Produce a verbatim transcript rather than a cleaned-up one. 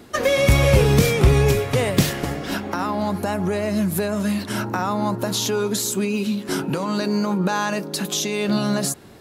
Yeah, I want that red velvet, I want that sugar sweet. Don't let nobody touch it unless